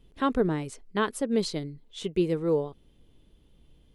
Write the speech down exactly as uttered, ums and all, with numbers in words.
Compromise, not submission, should be the rule.